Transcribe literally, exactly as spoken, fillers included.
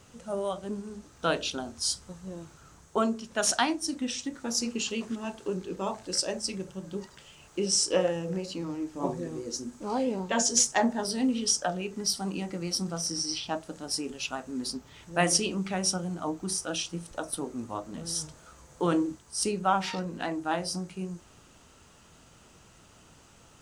Bildhauerin Deutschlands. Ach ja. Und das einzige Stück, was sie geschrieben hat und überhaupt das einzige Produkt, ist äh, Mädchenuniform oh, ja. gewesen. Oh, ja. Das ist ein persönliches Erlebnis von ihr gewesen, was sie sich hat von der Seele schreiben müssen, ja. weil sie im Kaiserin-Augusta-Stift erzogen worden ist. Ja. Und sie war schon ein Waisenkind.